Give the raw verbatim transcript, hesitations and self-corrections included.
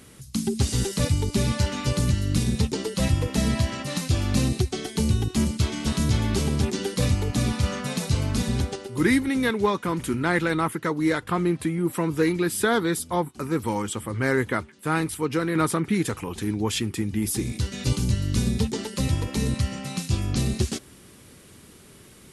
Good evening and welcome to Nightline Africa. We are coming to you from the English service of The Voice of America. Thanks for joining us. I'm Peter Clote in Washington, D C